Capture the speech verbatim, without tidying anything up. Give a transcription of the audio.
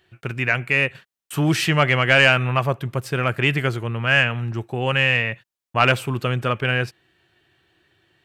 per dire anche Tsushima, che magari non ha fatto impazzire la critica, secondo me è un giocone, vale assolutamente la pena di essere